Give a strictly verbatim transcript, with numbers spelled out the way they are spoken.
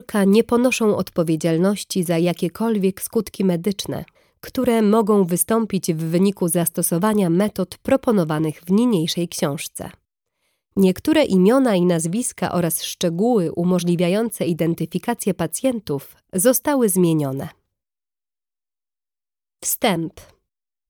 nie ponoszą odpowiedzialności za jakiekolwiek skutki medyczne, które mogą wystąpić w wyniku zastosowania metod proponowanych w niniejszej książce. Niektóre imiona i nazwiska oraz szczegóły umożliwiające identyfikację pacjentów zostały zmienione. Wstęp.